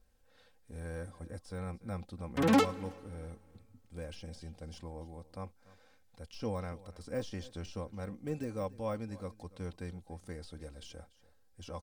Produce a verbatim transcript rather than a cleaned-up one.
hogy egyszerűen nem, nem tudom, hogy lovaglok, versenyszinten is lovagoltam. Tehát soha nem, tehát az eséstől soha, mert mindig a baj, mindig akkor történik, mikor félsz, hogy elesel. És